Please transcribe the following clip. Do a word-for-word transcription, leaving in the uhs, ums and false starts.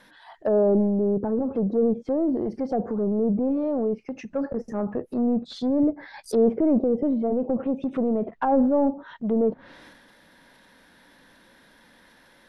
Euh, les, par exemple, les guérisseuses, est-ce que ça pourrait m'aider ou est-ce que tu penses que c'est un peu inutile? Et est-ce que les guérisseuses, j'ai jamais compris s'il faut les mettre avant de mettre